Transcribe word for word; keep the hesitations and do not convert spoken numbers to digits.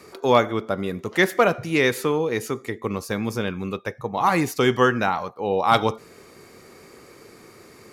o agotamiento. ¿Qué es para ti eso, eso que conocemos en el mundo tech como, ay, estoy burned out o agotado?